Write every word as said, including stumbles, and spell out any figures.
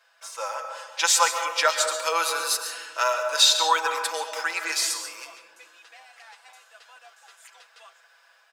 Just like he juxtaposes uh, the story that he told previously